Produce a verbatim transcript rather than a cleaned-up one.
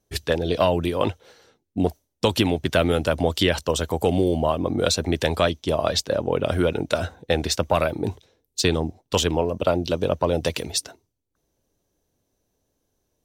yhteen, eli audioon. Mutta toki mun pitää myöntää, että mua kiehtoo se koko muu maailma myös, että miten kaikkia aisteja voidaan hyödyntää entistä paremmin. Siinä on tosi monella brändillä vielä paljon tekemistä.